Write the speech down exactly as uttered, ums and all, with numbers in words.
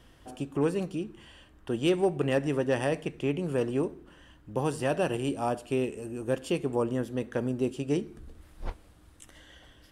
की क्लोजिंग की, तो ये वो बुनियादी वजह है कि ट्रेडिंग वैल्यू बहुत ज़्यादा रही। आज के अगरचे के वॉल्यूम्स में कमी देखी गई।